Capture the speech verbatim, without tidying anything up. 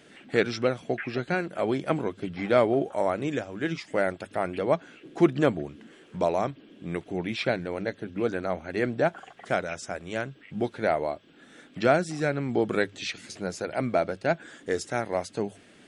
هێرشبەر خۆکوژەکان ئەوەی ئەمڕۆ کە گیراوە و ئەوانەی لە هەولێریش خۆیان تەقاندەوە کورد نەبوون، بەڵام نکوڕیشان لەوە نەکردووە لە ناو هەرێمدا کار ئاسانیان بۆ کراوە. جا زیزانم بۆ بڕێک تیشی خستنە سەر ئەم بابەتە ئێستا ڕاستە و